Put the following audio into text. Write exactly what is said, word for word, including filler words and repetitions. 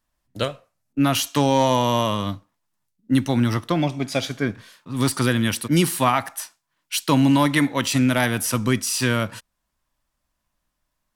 Да. На что, не помню уже кто, может быть, Саша, ты, вы сказали мне, что не факт, что многим очень нравится быть